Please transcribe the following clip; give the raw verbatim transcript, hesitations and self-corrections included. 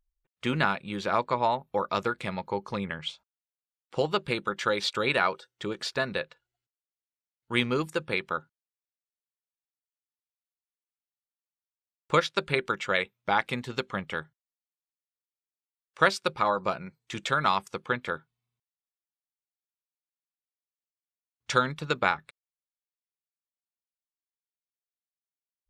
Do not use alcohol or other chemical cleaners. Pull the paper tray straight out to extend it. Remove the paper. Push the paper tray back into the printer. Press the power button to turn off the printer. Turn to the back.